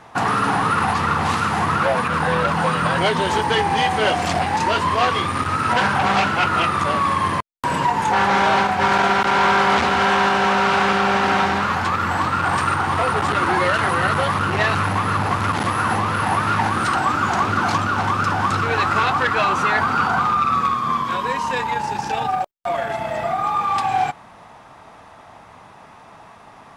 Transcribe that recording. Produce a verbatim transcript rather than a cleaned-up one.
Mas a gente tem nível, mas money. Goes here. Now they said use the cell card.